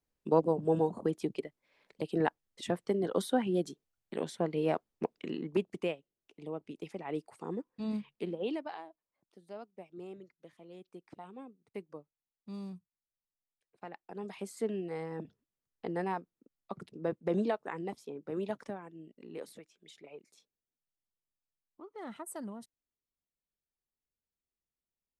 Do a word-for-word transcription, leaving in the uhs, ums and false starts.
بابا وماما واخواتي وكده. لكن لأ، اكتشفت إن الأسرة هي دي، الأسرة اللي هي م البيت بتاعِك، اللي هو بيتقفل عليكم فاهمة؟ إمم. العيلة بقى بتتدرج بعمامِك، بخالاتِك، فاهمة؟ بتكبر. إمم. فلأ، أنا باحس إن إن أنا أكت ب باميل أكتر عن نفسي يعني، باميل أكتر عن لأسرتي مش لعيلتي. بُصّي، أنا حاسة إن هو